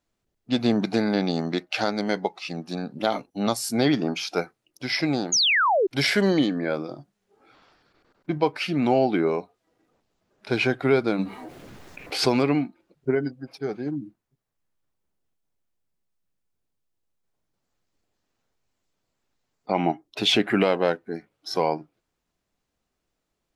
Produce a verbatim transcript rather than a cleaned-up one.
Gideyim bir dinleneyim, bir kendime bakayım. Din ya nasıl ne bileyim işte. Düşüneyim. Düşünmeyeyim ya da. Bir bakayım ne oluyor. Teşekkür ederim. Sanırım süremiz bitiyor değil mi? Tamam. Teşekkürler Berk Bey. Sağ olun.